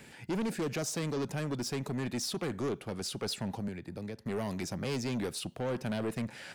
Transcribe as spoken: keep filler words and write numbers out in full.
Even if you're just saying all the time with the same community, it's super good to have a super strong community. Don't get me wrong, it's amazing, you have support and everything.